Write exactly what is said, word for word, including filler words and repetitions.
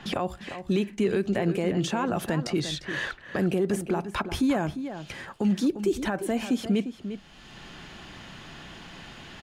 auch, leg dir irgendeinen gelben Schal auf deinen Tisch, ein gelbes Blatt Papier. Umgib dich tatsächlich mit